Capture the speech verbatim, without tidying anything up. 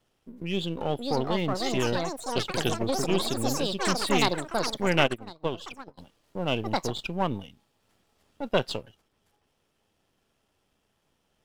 using all four lanes here just because we're producing them. As you can see, we're not even close to one lane. We're not even close to one lane. But that's alright.